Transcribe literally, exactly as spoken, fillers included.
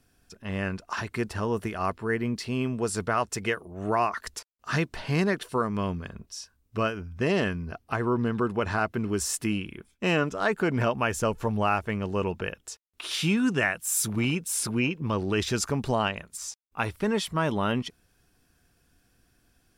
and I could tell that the operating team was about to get rocked. I panicked for a moment, but then I remembered what happened with Steve, and I couldn't help myself from laughing a little bit. Cue that sweet, sweet malicious compliance. I finished my lunch